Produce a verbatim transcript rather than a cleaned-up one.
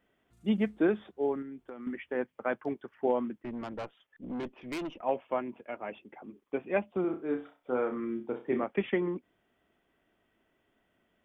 Die gibt es und ähm, ich stelle jetzt drei Punkte vor, mit denen man das mit wenig Aufwand erreichen kann. Das erste ist ähm, das Thema Phishing.